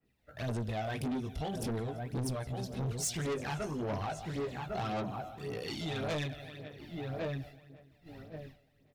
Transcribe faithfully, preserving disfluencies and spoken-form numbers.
as a dad, I can do the pull through, and so I can just pull straight out of the lot. Um, you know, and you know, and.